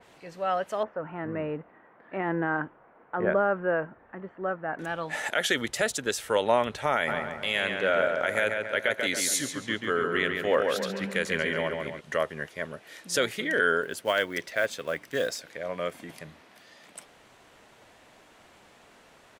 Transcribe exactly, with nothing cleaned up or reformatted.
as well. It's also handmade, and uh, I yeah. love the. I just love that metal. Actually, we tested this for a long time, and uh, I had I got these super duper reinforced because you know you don't want to be dropping your camera. So here is why we attach it like this. Okay, I don't know if you can.